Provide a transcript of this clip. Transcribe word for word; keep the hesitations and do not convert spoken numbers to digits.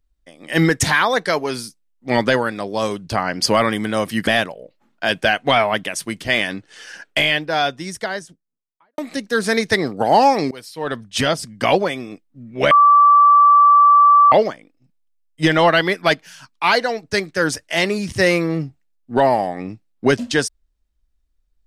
And Metallica was, well, they were in the load time, so I don't even know if you can metal at that. Well, I guess we can. And uh, these guys, I don't think there's anything wrong with sort of just going where going. You know what I mean? Like, I don't think there's anything wrong with just